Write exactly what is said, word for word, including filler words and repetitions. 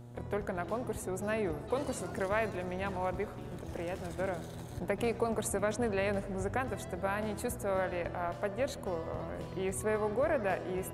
Только на конкурсе узнаю. Конкурс открывает для меня молодых. Это приятно, здорово. Такие конкурсы важны для юных музыкантов, чтобы они чувствовали поддержку и своего города, и